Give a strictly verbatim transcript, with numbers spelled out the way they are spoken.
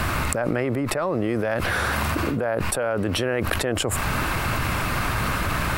That may be telling you that, that uh, the genetic potential